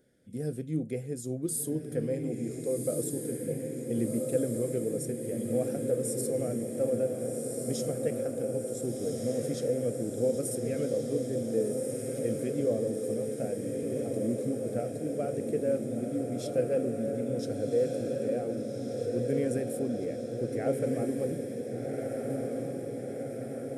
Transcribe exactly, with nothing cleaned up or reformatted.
ليها فيديو جاهز وبالصوت كمان، وبيختار بقى صوت اللي بيتكلم راجل ولا ست. يعني هو حتى بس صانع المحتوى ده مش محتاج حتى يحط صوته، يعني هو مفيش اي مجهود، هو بس بيعمل ابلود للفيديو على القناه بتاع اليوتيوب بتاعته، وبعد كده الفيديو بيشتغل وبيجيب مشاهدات وبتاع والدنيا زي الفل. يعني كنت عارفه المعلومه دي؟